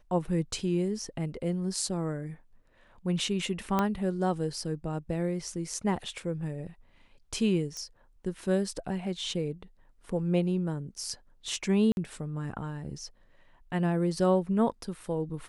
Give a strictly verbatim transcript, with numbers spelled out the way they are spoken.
of her tears and endless sorrow, when she should find her lover so barbarously snatched from her, tears, the first I had shed for many months, streamed from my eyes, and I resolved not to fall before